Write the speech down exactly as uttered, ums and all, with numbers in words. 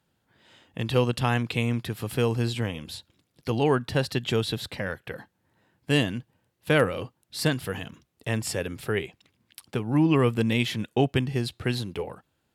until the time came to fulfill his dreams. The Lord tested Joseph's character. Then Pharaoh sent for him and set him free. The ruler of the nation opened his prison door.